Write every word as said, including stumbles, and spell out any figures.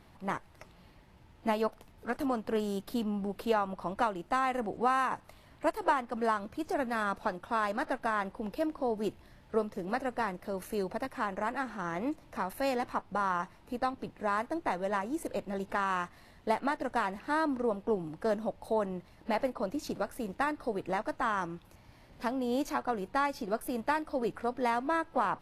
หนักนายกรัฐมนตรีคิมบูคยอมของเกาหลีใต้ระบุว่ารัฐบาลกำลังพิจารณาผ่อนคลายมาตรการคุมเข้มโควิดรวมถึงมาตรการเคอร์ฟิวภัตตาคารร้านอาหารคาเฟ่และผับบาร์ที่ต้องปิดร้านตั้งแต่เวลา ยี่สิบเอ็ดนาฬิกาและมาตรการห้ามรวมกลุ่มเกินหกคนแม้เป็นคนที่ฉีดวัคซีนต้านโควิดแล้วก็ตามทั้งนี้ชาวเกาหลีใต้ฉีดวัคซีนต้านโควิดครบแล้วมากกว่า